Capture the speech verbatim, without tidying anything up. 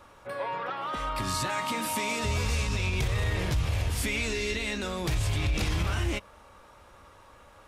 Cause I can feel it in the air, feel it in the whiskey in my hand.